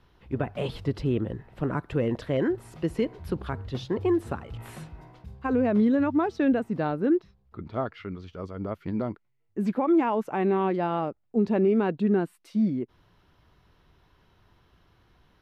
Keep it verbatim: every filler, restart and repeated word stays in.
Über echte Themen, von aktuellen Trends bis hin zu praktischen Insights. Hallo Herr Miele nochmal, schön, dass Sie da sind. Guten Tag, schön, dass ich da sein darf. Vielen Dank. Sie kommen ja aus einer ja, Unternehmerdynastie.